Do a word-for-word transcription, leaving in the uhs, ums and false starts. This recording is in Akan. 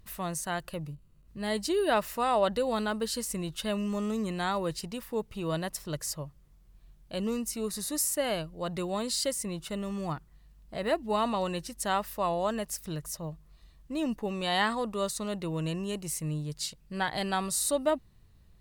Fonsa Akabi. Nigeria fo a wɔde wɔn abɛhyɛ sinitwa mu no nyinaa wɔ akyidifo pii wɔ Netflix hɔ. Ɛno nti osusu sɛ wɔde wɔn hyɛ sinitwa no mu a ɛbɛboa ma wɔn akyitaafo a wɔwɔ Netflix hɔ ne mpommeaeɛ ahodoɔ so no de wɔn ani adi sini yɛkyi. Na ɛnam so bɛ